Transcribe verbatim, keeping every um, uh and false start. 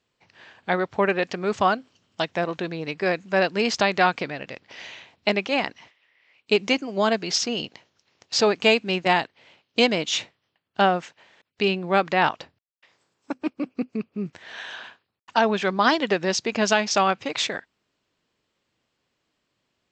I reported it to MUFON, like that'll do me any good, but at least I documented it. And again, it didn't want to be seen. So it gave me that image of being rubbed out. I was reminded of this because I saw a picture.